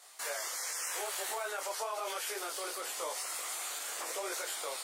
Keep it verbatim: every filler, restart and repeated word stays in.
Вот буквально попала машина только что. Только что.